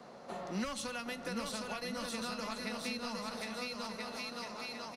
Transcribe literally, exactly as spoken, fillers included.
No solamente los sanjuaninos, sino los argentinos, los argentinos, argentinos.